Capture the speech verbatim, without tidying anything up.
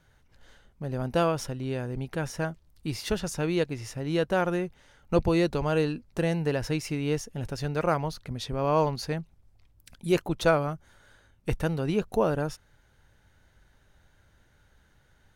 Me levantaba, salía de mi casa y yo ya sabía que si salía tarde no podía tomar el tren de las seis y diez en la estación de Ramos, que me llevaba a once, y escuchaba, estando a diez cuadras,